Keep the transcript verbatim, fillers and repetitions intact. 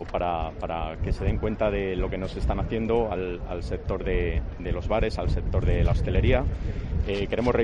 Para, para que se den cuenta de lo que nos están haciendo al, al sector de, de los bares, al sector de la hostelería. Eh, queremos